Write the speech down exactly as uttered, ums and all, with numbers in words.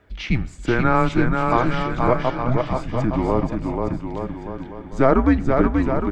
čím scénářem až dva a půl tisíce dolarů. Zároveň, zároveň, zároveň